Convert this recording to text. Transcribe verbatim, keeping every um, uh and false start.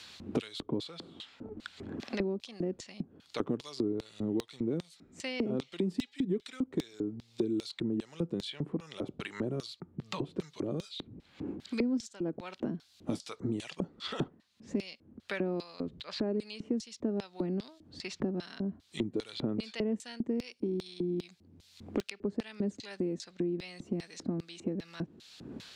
tres cosas. The Walking Dead, sí. ¿Te acuerdas de Walking Dead? Sí. Al principio yo creo que de las que me llamó la atención fueron las primeras dos temporadas. Vimos hasta la cuarta. Hasta mierda. Sí, pero, o sea, al inicio sí estaba bueno, sí estaba interesante. Interesante y porque pues era mezcla de sobrevivencia, de zombies y demás.